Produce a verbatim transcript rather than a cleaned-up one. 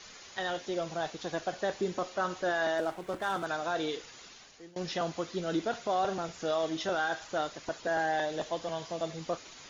Eh no, sì, compresi. Cioè, se per te è più importante la fotocamera, magari rinunci a un pochino di performance, o viceversa, se per te le foto non sono tanto importanti